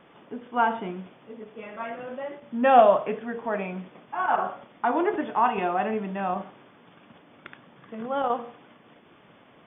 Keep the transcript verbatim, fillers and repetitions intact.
It's flashing. Is it standby mode then? No, it's recording. Oh. I wonder if there's audio. I don't even know. Say hello.